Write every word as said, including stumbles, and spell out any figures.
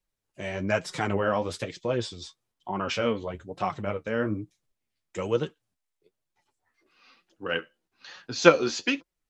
And that's kind of where all this takes place, is on our shows. Like, we'll talk about it there and go with it. Right. So speak